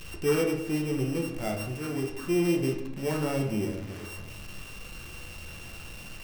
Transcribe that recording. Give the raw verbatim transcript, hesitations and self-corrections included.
stare at a freedom in this passenger was truly the one idea.